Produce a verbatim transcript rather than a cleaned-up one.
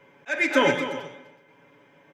Habitante.